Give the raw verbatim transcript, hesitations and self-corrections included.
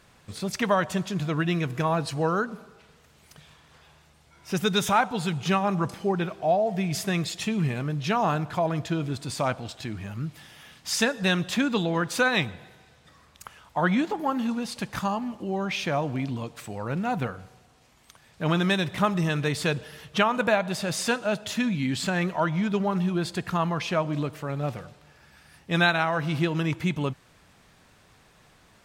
So let's give our attention to the reading of God's word. It says, the disciples of John reported all these things to him, and John, calling two of his disciples to him, sent them to the Lord, saying, are you the one who is to come, or shall we look for another? And when the men had come to him, they said, John the Baptist has sent us to you, saying, are you the one who is to come, or shall we look for another? In that hour he healed many people of